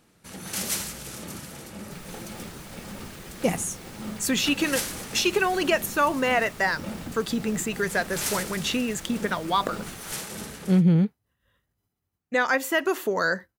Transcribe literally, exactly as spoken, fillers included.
Yes. So she can she can only get so mad at them for keeping secrets at this point when she is keeping a whopper. Mm-hmm. Now, I've said before,